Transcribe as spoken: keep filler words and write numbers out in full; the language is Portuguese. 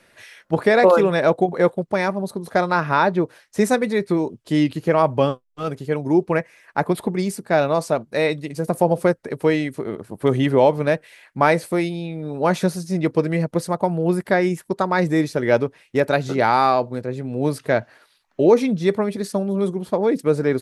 Porque era Foi. aquilo, né? Eu, acom- eu acompanhava a música dos caras na rádio, sem saber direito que, que, que era uma banda, que, que era um grupo, né? Aí quando eu descobri isso, cara, nossa, é, de de certa forma foi, foi, foi, foi horrível, óbvio, né? Mas foi uma chance assim, de eu poder me aproximar com a música e escutar mais deles, tá ligado? Ir atrás de álbum, ir atrás de música. Hoje em dia, provavelmente eles são um dos meus grupos favoritos brasileiros.